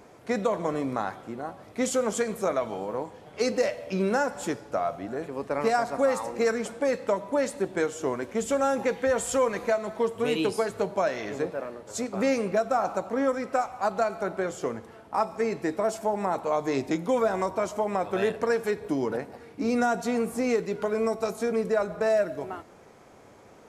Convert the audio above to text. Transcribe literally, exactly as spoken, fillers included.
che dormono in macchina, che sono senza lavoro, ed è inaccettabile che, che, a questi, che rispetto a queste persone, che sono anche persone che hanno costruito Verissimo. questo paese, si venga data priorità ad altre persone. Avete trasformato, avete, il governo ha trasformato le prefetture in agenzie di prenotazioni di albergo. Ma